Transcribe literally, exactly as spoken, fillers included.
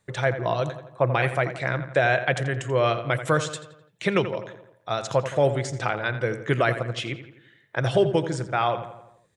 Thai blog called My Fight Camp that I turned into a, my first Kindle book. Uh, it's called twelve Weeks in Thailand, The Good Life on the Cheap. And the whole book is about